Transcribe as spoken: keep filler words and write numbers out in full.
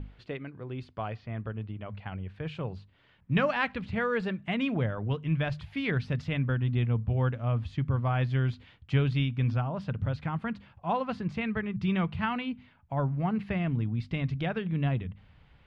statement released by San Bernardino County officials. No act of terrorism anywhere will invest fear, said San Bernardino Board of Supervisors Josie Gonzalez at a press conference. All of us in San Bernardino County are one family. We stand together, united.